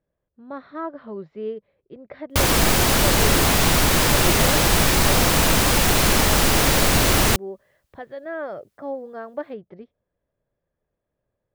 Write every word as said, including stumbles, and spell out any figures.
ꯃꯍꯥꯛ ꯍꯧꯖꯤꯛ ꯏꯟꯈꯠꯂꯛꯂꯤꯕ ꯐꯖꯅ ꯀꯧ ꯉꯥꯡꯕ ꯍꯩꯇ꯭ꯔꯤ꯫